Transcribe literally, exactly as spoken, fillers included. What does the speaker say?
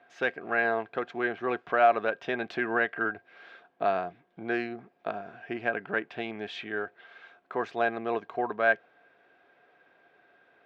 second round. Coach Williams really proud of that ten and two record. Uh, knew uh, he had a great team this year. Of course, landing in the middle of the quarterback.